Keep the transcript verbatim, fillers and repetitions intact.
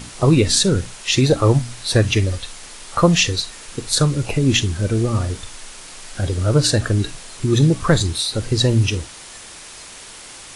"Oh yes, sir, she's at home," said Jeanette, conscious that some occasion had arrived, and in another second he was in the presence of his angel.